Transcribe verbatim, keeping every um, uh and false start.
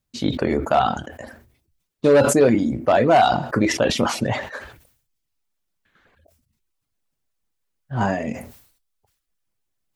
しいというか、主張が強い場合は首振ったりしますね。はい。